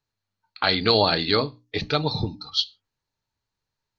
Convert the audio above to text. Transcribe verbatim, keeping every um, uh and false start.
Ainhoa y yo estamos juntos.